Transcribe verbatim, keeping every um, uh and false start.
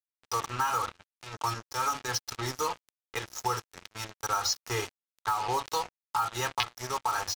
tornaron y encontraron destruido el fuerte, mientras que Caboto había partido para este.